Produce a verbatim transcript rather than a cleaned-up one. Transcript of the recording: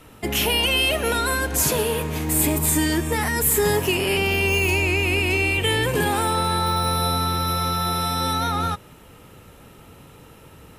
気持ち切なすぎるの